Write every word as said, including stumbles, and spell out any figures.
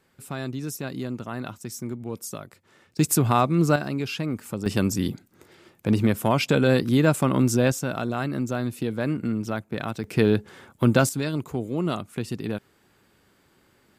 feiern dieses Jahr ihren dreiundachtzigsten Geburtstag. Sich zu haben sei ein Geschenk, versichern sie. Wenn ich mir vorstelle, jeder von uns säße allein in seinen vier Wänden, sagt Beate Kill, und das während Corona, pflichtet ihr der